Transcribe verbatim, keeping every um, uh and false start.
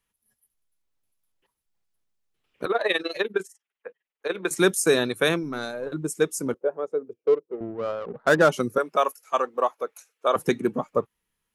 لا يعني البس البس لبس يعني فاهم، آه، البس لبس مرتاح مثلا بالشورت و- وحاجه عشان فاهم تعرف تتحرك براحتك، تعرف تجري براحتك.